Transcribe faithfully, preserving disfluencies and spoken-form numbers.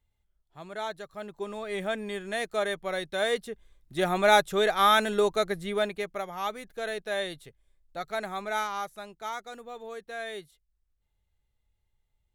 हमरा जखन कोनो एहन निर्णय करय पड़ैत अछि जे हमरा छोड़ि आन लोकक जीवनकेँ प्रभावित करैत अछि तखन हमरा आशङ्काक अनुभव होइत अछि।